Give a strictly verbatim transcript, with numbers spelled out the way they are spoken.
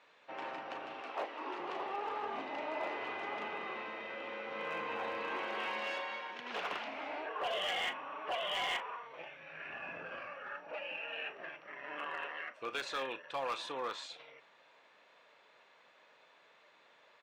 For this old Torosaurus